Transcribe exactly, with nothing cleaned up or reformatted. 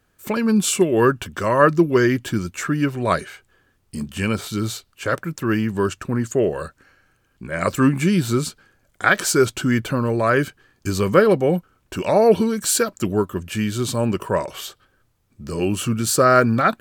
flaming sword to guard the way to the tree of life in Genesis chapter three, verse twenty-four. Now through Jesus, access to eternal life is available to all who accept the work of Jesus on the cross. Those who decide not